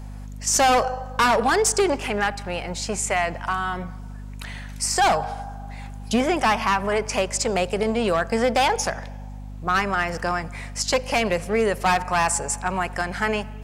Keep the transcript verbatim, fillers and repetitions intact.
So uh, one student came up to me and she said, um, so, do you think I have what it takes to make it in New York as a dancer? My mind's going, this chick came to three of the five classes. I'm like going, honey,